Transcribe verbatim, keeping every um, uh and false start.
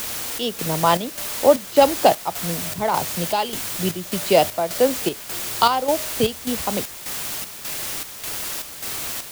एक न मानी और जमकर अपनी भड़ास निकाली बीडीसी चेयरपर्सन के आरोप से कि हमें